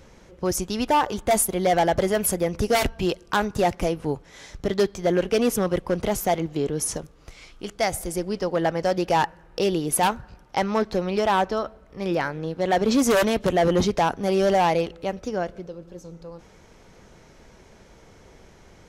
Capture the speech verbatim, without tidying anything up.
Positività, il test rileva la presenza di anticorpi anti-H I V prodotti dall'organismo per contrastare il virus. Il test eseguito con la metodica ELISA è molto migliorato negli anni per la precisione e per la velocità nel rilevare gli anticorpi dopo il presunto contatto.